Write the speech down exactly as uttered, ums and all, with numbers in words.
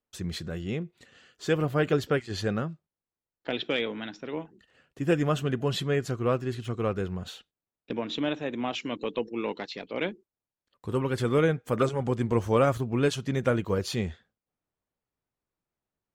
στη μη συνταγή. Σε Ραφαήλ, καλησπέρα και σε εσένα. Καλησπέρα για μένα, Στέργο. Τι θα ετοιμάσουμε λοιπόν σήμερα για τις ακροάτριες και τους ακροατές μας? Λοιπόν, σήμερα θα ετοιμάσουμε κοτόπουλο κατσιατόρε. Κοτόπουλο κατσιατόρε, φαντάζομαι από την προφορά αυτό που λες ότι είναι ιταλικό, έτσι.